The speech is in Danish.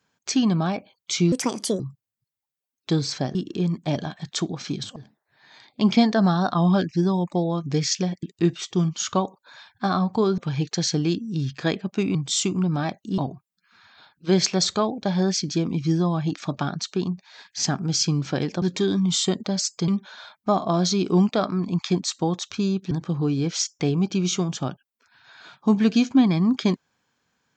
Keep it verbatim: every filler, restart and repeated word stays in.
tiende maj tyve treogtyve. Dødsfald i en alder af toogfirs år. En kendt og meget afholdt Hvidovreborger, Vesla Øbstun Skov, er afgået på Hektors Allé i Grækerbyen syvende maj i år. Vesla Skov, der havde sit hjem i Hvidovre helt fra barnsben, sammen med sine forældre ved døden i søndags, den var også i ungdommen en kendt sportspige blandt på H I F's damedivisionshold. Hun blev gift med en anden kendt